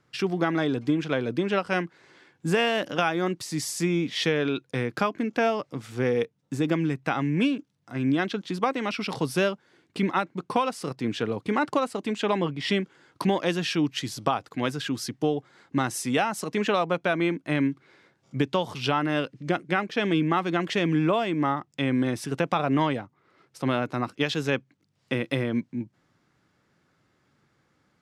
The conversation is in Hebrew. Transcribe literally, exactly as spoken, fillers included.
שובו גם לילדים של הילדים שלכם. זה רעיון בסיסי של קרפנטר, וזה גם לטעמי, העניין של צ'יזבט היא משהו שחוזר כמעט בכל הסרטים שלו. כמעט כל הסרטים שלו מרגישים כמו איזשהו צ'יזבט, כמו איזשהו סיפור מעשייה. הסרטים שלו הרבה פעמים הם בתוך ז'אנר, גם, גם כשהם אימה וגם כשהם לא אימה, הם סרטי פרנויה. זאת אומרת, יש איזה... אה, אה,